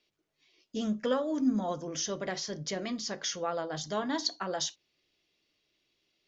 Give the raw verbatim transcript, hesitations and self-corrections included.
Inclou un mòdul sobre assetjament sexual a les dones a les